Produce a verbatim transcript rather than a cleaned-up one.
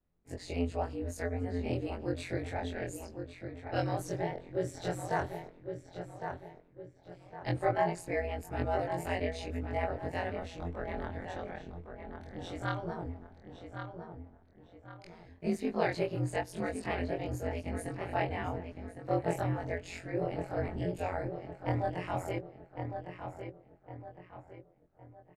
Exchange while he was serving in the Navy were true treasures, but most of it was just stuff. And from that experience, my mother decided she would never put that emotional burden on her children. And she's not alone. These people are taking steps towards time living so they can simplify now, focus on what their true and current needs are, and let the house and let the house and let the house and let the house